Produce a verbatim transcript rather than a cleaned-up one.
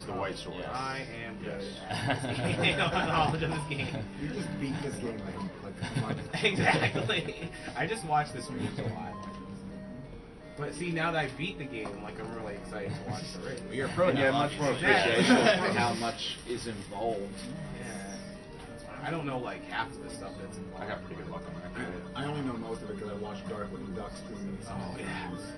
The white sword. Yes. I am good yes. at knowledge of this game. You just beat this game like, like a month. Exactly. I just watched this movie a lot. But see, now that I beat the game, like I'm really excited to watch the race. Well, you're pro now. Yeah, much more appreciation of how much is involved. Yeah. I don't know like half of the stuff that's involved. I got pretty good luck on that. I, I only know most of it because I watched Darkwing Duck's two minutes. Oh yeah.